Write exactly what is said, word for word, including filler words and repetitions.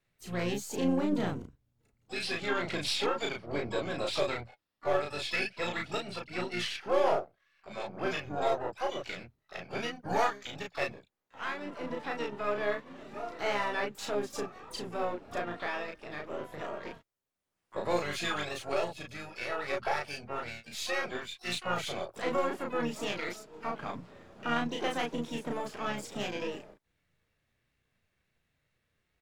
It's raised in Windham. Lisa, here in conservative Windham in the southern part of the state, Hillary Clinton's appeal is strong among women who are Republican and women who are independent. I'm an independent voter, and I chose to, to vote Democratic, and I voted for Hillary. For voters hearing this well-to-do area backing Bernie Sanders is personal. I voted for Bernie Sanders. How come? Um, because I think he's the most honest candidate.